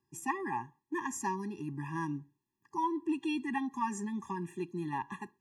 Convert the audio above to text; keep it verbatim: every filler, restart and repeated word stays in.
Sarah na asawa ni Abraham. Complicated ang cause ng conflict nila at